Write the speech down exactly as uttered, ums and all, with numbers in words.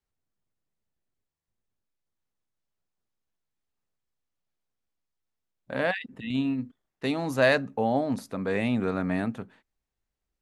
É, e tem, tem uns add-ons também do Elemento.